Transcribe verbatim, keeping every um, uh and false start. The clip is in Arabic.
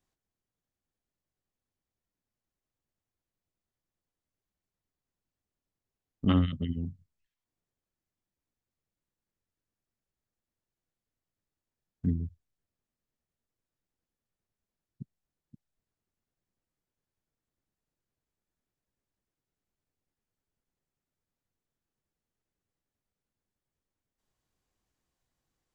مم. مم. مم.